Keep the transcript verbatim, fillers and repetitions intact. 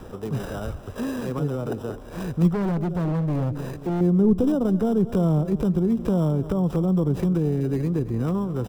Me mando la risa. Nicola, ¿qué tal? Buen día. Eh, me gustaría arrancar esta, esta entrevista. Estábamos hablando recién de, de Grindetti, ¿no? La